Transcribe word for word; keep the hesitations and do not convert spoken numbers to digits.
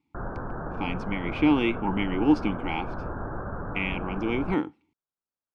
finds Mary Shelley or Mary Wollstonecraft, and runs away with her.